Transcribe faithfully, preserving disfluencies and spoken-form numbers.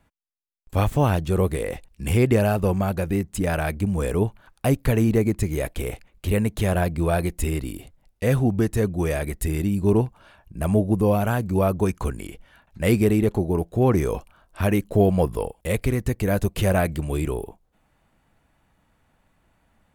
Baba wa Njoroge nĩ hĩndĩ arathoma ngathĩti ya rangi mwerũ aikarĩire gĩtĩ gĩake kĩrĩa nĩ kĩa rangi wa gĩtĩri, ehumbĩte nguo ya gĩtĩri igũrũ na mũgutho wa rangi wa ngoikoni na aigereire kũgũrũ kũrĩo harĩ kwa ũmotho, ekĩrĩte kĩratũ kĩa rangi mũirũ.